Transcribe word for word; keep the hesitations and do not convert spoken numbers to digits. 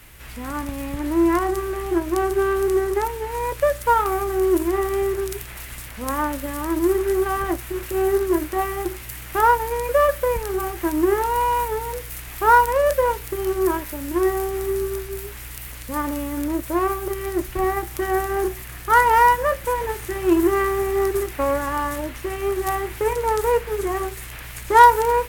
Johnny in the world is captain. I am the Tennessee man. Before I see that finger we can go.